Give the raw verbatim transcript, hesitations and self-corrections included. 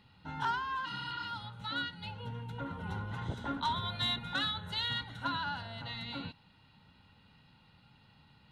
Oh, find me on that mountain high.